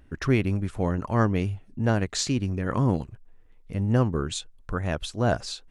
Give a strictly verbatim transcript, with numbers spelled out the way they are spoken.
retreating before an army not exceeding their own, in numbers perhaps less.